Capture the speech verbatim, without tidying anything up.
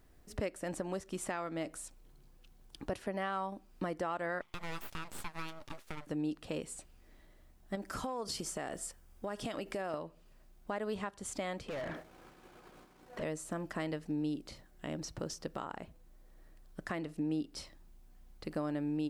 picks and some whiskey sour mix. But for now, my daughter and I stand simmering in front of the meat case. I'm cold, she says. Why can't we go? Why do we have to stand here? There is some kind of meat I am supposed to buy. A kind of meat to go in a meat